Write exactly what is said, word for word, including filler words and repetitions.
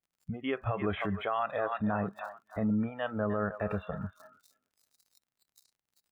Media publisher John F. Knight and Mina Miller Edison.